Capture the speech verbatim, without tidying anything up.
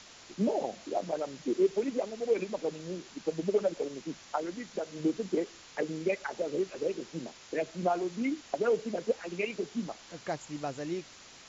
Non, il y a madame. Et pour lui dire, mon beau, il m'a connu, il faut beaucoup de connu. Alors, il a dit que il y a à travers avec le climat. La climat lobby, avec aussi la climat avec le climat. Kasi bazali